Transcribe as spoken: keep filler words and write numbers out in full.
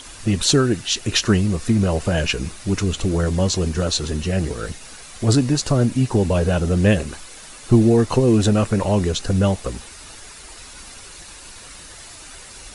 The absurd ex extreme of female fashion, which was to wear muslin dresses in January, was at this time equal by that of the men, who wore clothes enough in August to melt them.